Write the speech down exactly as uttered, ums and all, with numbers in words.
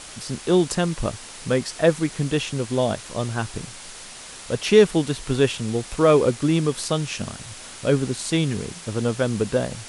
It's an ill temper makes every condition of life unhappy. A cheerful disposition will throw a gleam of sunshine over the scenery of a November day.